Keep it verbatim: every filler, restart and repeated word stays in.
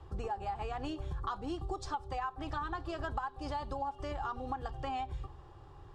दिया गया है, यानी अभी कुछ हफ्ते, आपने कहा ना कि अगर बात की जाए दो हफ्ते अमूमन लगते हैं